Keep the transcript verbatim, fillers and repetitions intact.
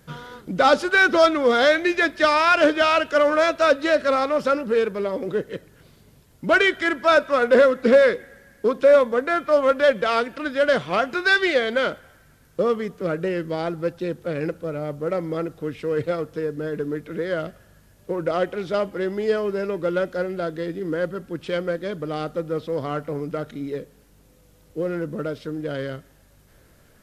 दस दे थानू है नहीं, जे चार हजार कराउणा तां अज्जे करा लो, सानू फेर बुलाओगे। बड़ी किरपा तुहाडे उत्ते। उत्ते वड्डे तो वड्डे डॉक्टर जिहड़े हार्ट दे भी है ना, वो भी तुहाडे बाल बच्चे भैन भरा, बड़ा मन खुश होया। उत्ते मैं एडमिट रहा, वो डॉक्टर साहब प्रेमी है, वो लो गल्लां करन लग गए जी। मैं फिर पुछया, मैं कहा बुला तो दसो हार्ट हुंदा की है। उन्होंने बड़ा समझाया।